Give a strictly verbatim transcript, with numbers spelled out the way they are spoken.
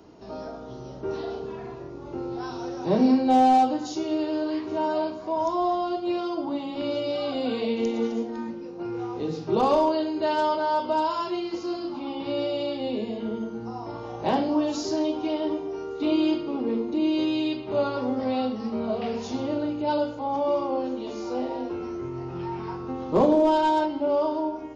And now the chilly California wind is blowing down our bodies again, and we're sinking deeper and deeper in the chilly California sand. Oh, I know